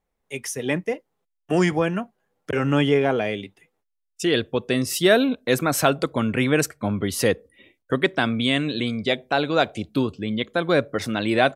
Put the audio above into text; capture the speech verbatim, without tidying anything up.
excelente, muy bueno, pero no llega a la élite. Sí, el potencial es más alto con Rivers que con Brissett. Creo que también le inyecta algo de actitud, le inyecta algo de personalidad